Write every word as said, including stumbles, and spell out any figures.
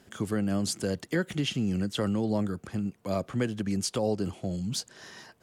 Vancouver announced that air conditioning units are no longer pen, uh, permitted to be installed in homes.